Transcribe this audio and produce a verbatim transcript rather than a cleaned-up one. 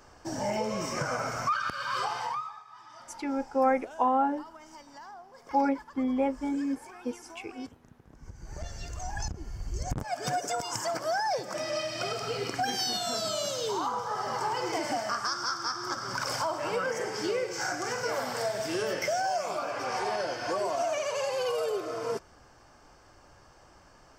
To record all Fourth Levin's history. You're doing so good! Oh, it was a huge swimmer! Good! Good!